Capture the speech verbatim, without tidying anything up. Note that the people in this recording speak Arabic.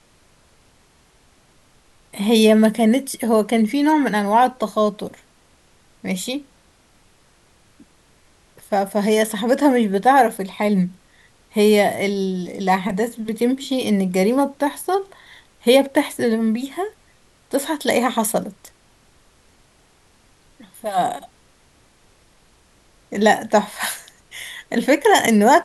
هي ما كانتش، هو كان في نوع من انواع التخاطر. ماشي. ف... فهي صاحبتها مش بتعرف الحلم. هي ال... الاحداث بتمشي ان الجريمة بتحصل، هي بتحلم بيها، تصحى تلاقيها حصلت. ف لا، تحفة. الفكرة ان وقت